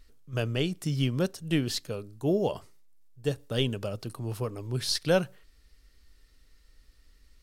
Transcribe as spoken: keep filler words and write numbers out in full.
med mig till gymmet, du ska gå. Detta innebär att du kommer få några muskler.